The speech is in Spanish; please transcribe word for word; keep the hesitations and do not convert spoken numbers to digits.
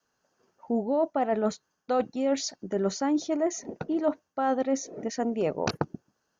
Jugó para los Dodgers de Los Ángeles y los Padres de San Diego.